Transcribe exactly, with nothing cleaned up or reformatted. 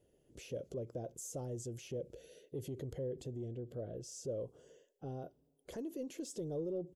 ship, like that size of ship, if you compare it to the Enterprise. So uh, kind of interesting, a little